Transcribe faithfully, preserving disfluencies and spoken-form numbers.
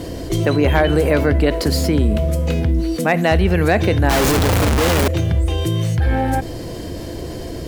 that we hardly ever get to see. Might not even recognize it if we did.